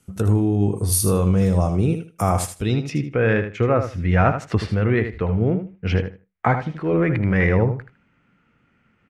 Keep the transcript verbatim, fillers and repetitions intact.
trhu s mailami a v princípe čoraz viac to smeruje k tomu, že akýkoľvek mail,